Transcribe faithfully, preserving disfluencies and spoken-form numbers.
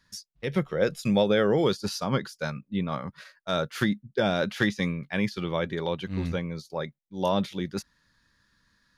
hypocrites, and while they're always to some extent, you know, uh, treat uh, treating any sort of ideological mm. thing as like largely dis-